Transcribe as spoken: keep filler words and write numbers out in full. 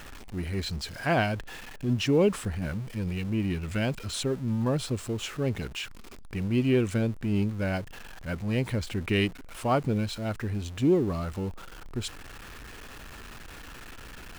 We hasten to add, enjoyed for him, in the immediate event, a certain merciful shrinkage, the immediate event being that at Lancaster Gate, five minutes after his due arrival,